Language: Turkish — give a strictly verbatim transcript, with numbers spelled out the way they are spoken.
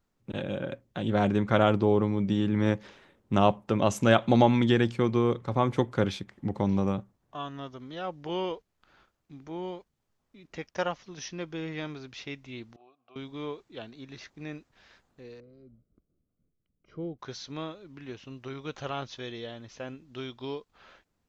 Ee, verdiğim karar doğru mu değil mi? Ne yaptım? Aslında yapmamam mı gerekiyordu? Kafam çok karışık bu konuda da. Anladım. Ya bu bu tek taraflı düşünebileceğimiz bir şey değil. Bu duygu, yani ilişkinin e, çoğu kısmı biliyorsun duygu transferi, yani sen duygu